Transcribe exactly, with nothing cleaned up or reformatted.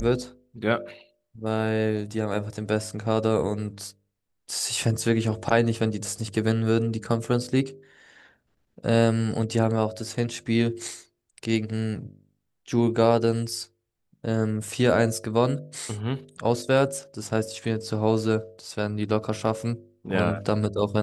wird, Ja. weil die haben einfach den besten Kader und das- ich fänd's wirklich auch peinlich, wenn die das nicht gewinnen würden, die Conference League. Ähm, und die haben ja auch das Hinspiel gegen Jewel Gardens ähm, vier eins gewonnen, Mhm. auswärts. Das heißt, die spielen jetzt zu Hause, das werden die locker schaffen Ja. und damit auch